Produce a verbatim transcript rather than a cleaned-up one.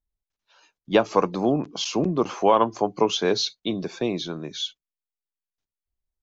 Hja ferdwûn sûnder foarm fan proses yn de finzenis.